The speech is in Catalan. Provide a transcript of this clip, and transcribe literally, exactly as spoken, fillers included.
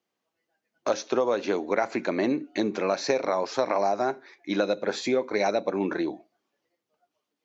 Es troba geogràficament entre la serra o serralada i la depressió creada per un riu.